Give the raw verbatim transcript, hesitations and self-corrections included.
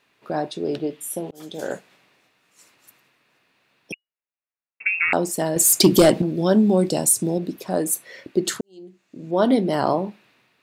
graduated cylinder. It allows us to get one more decimal because between one milliliters